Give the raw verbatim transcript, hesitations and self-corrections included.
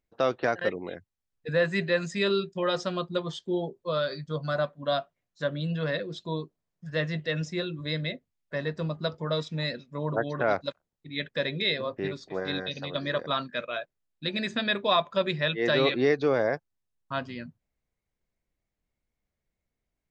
बताओ क्या करूं मैं। रेजिडेंशियल थोड़ा सा मतलब उसको अ, जो हमारा पूरा जमीन जो है उसको रेजिडेंशियल वे में पहले तो मतलब थोड़ा उसमें रोड वोड अच्छा, मतलब क्रिएट करेंगे और फिर ठीक, उसको सील मैं करने का समझ मेरा गया। प्लान कर रहा है। लेकिन इसमें मेरे को आपका भी हेल्प ये जो चाहिए। ये जो है, हाँ जी हाँ।